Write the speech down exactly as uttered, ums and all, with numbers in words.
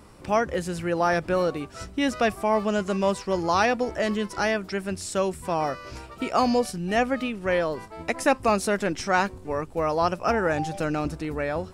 part is his reliability. He is by far one of the most reliable engines I have driven so far. He almost never derails, except on certain track work where a lot of other engines are known to derail.